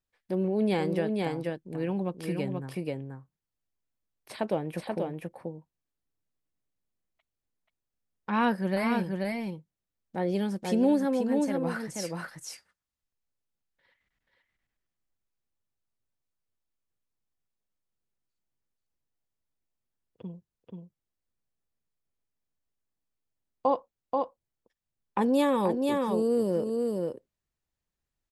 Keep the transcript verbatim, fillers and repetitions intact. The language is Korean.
너무 운이 안 좋았다. 운이 안 좋았다. 뭐 이런 거밖에 뭐 기억이, 안 기억이 안 나. 차도 안 좋고. 차도 안 좋고. 아, 그래? 아, 그래? 난 일어나서 비몽사몽 한 채를 막아가지고. 막아가지고. 응, 응. 어, 어? 아니야, 아니야, 그, 그,